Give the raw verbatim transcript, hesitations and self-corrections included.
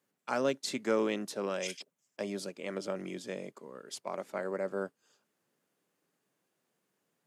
I like to go into like, I use like Amazon Music or Spotify or whatever.